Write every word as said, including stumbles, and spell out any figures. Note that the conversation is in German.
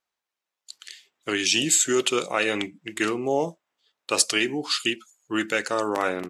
Regie führte Ian Gilmore, das Drehbuch schrieb Rebecca Ryan.